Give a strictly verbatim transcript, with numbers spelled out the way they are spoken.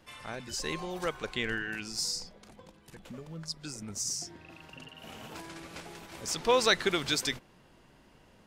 I disable replicators. Like no one's business. I suppose I could have just